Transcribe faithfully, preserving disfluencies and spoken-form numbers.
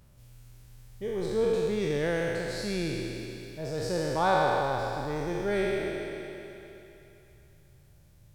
It was good to be there and to see, as I said in Bible class today, the great